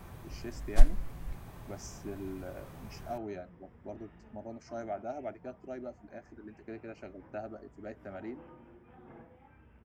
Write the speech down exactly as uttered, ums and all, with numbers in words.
الشيست يعني، بس مش قوي يعني، برضه بتتمرنوا شويه بعدها. بعد كده التراي بقى في الاخر اللي انت كده كده شغلتها بقى في باقي التمارين.